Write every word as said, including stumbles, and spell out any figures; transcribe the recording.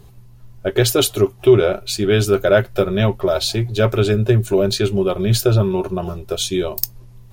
Aquesta estructura, si bé és de caràcter neoclàssic, ja presenta influències modernistes en l'ornamentació.